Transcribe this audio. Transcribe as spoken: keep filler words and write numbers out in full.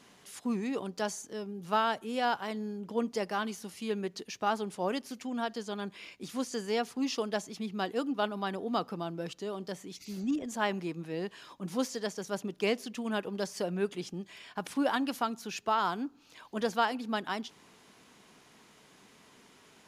früh und das ähm, war eher ein Grund, der gar nicht so viel mit Spaß und Freude zu tun hatte, sondern ich wusste sehr früh schon, dass ich mich mal irgendwann um meine Oma kümmern möchte und dass ich die nie ins Heim geben will und wusste, dass das was mit Geld zu tun hat, um das zu ermöglichen. Habe früh angefangen zu sparen und das war eigentlich mein Einstieg.